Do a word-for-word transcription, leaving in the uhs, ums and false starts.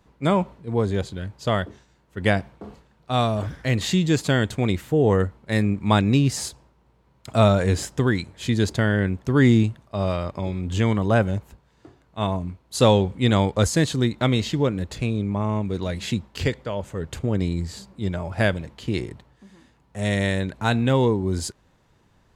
No, it was yesterday. Sorry, forgot. Uh, and she just turned twenty-four, and my niece uh, is three. She just turned three uh, on June eleventh. Um, so, you know, essentially, I mean, she wasn't a teen mom, but like she kicked off her twenties, you know, having a kid. Mm-hmm. And I know it was